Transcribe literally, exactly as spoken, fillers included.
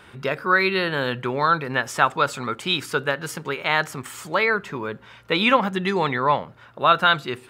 decorated and adorned in that southwestern motif, so that just simply adds some flair to it that you don't have to do on your own. A lot of times if